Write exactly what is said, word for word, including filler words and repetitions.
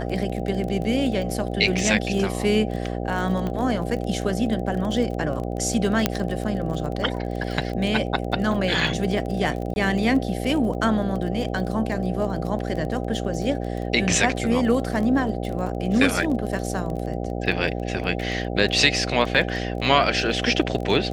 et récupérer bébé, il y a une sorte de lien qui est Exactement. fait à un moment et en fait, il choisit de ne pas le manger. Alors, si demain il crève de faim, il le mangera peut-être. Mais non, mais je veux dire, il y a, il y a un lien qui fait où à un moment donné, un grand carnivore, un grand prédateur peut choisir de ne pas tuer Exactement. l'autre animal, tu vois. Et nous C'est aussi, vrai. on peut faire ça en fait. C'est vrai, c'est vrai. Bah, tu sais ce qu'on va faire? Moi, je- ce que je te propose,